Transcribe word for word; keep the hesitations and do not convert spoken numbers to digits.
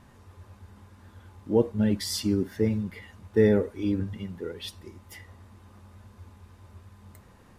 What makes you think they're even interested?